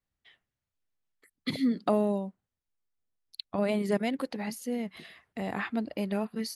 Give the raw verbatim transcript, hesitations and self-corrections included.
اه اه يعني زمان كنت بحس آه، احمد اللي هو اخويا